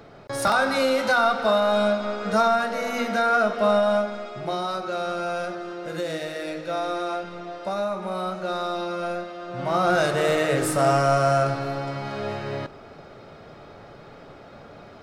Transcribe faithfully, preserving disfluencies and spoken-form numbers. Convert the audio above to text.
सानी दा पा धानी दा पा मा गा रे गा पा मा गा मा रे सा।